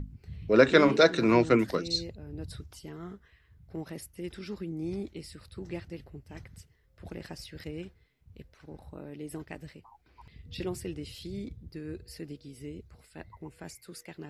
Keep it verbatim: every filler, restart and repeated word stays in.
ولكن أنا et متأكد إن هو فيلم كويس. montrer euh, notre soutien, qu'on restait toujours unis et surtout garder le contact pour les rassurer et pour euh, les encadrer. J'ai lancé le défi de se déguiser pour fa- qu'on fasse tous carnaval.